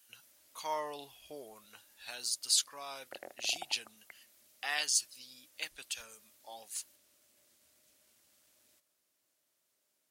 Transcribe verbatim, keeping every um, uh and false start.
Carl Horn has described Ziegen as the epitome of